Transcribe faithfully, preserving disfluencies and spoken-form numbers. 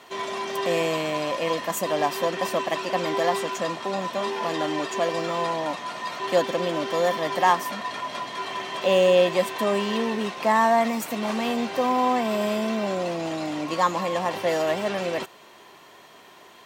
Eh, el cacerolazo empezó prácticamente a las ocho en punto, cuando mucho alguno que otro minuto de retraso. Eh, yo estoy ubicada en este momento en, digamos, en los alrededores de la universidad.